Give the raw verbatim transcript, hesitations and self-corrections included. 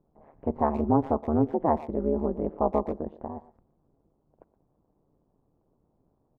که تحریم‌ها تاکنون چه تأثیری روی حوزه فاوا گذاشته است.